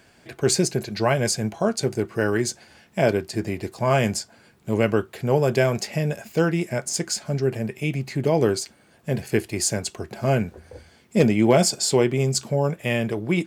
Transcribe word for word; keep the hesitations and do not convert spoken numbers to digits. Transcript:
Persistent dryness in parts of the prairies added to the declines. November canola down ten thirty at six hundred eighty-two dollars and fifty cents per ton. In the U S, soybeans, corn, and wheat